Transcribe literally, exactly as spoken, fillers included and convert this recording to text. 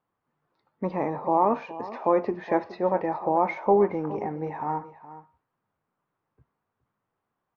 Michael Horsch ist heute Geschäftsführer der Horsch Holding GmbH.